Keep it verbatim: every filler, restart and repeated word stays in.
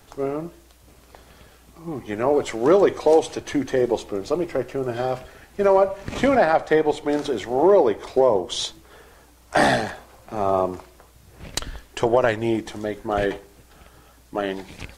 spoon. Ooh, you know, it's really close to two tablespoons. Let me try two and a half. You know what? Two and a half tablespoons is really close um, to what I need to make my my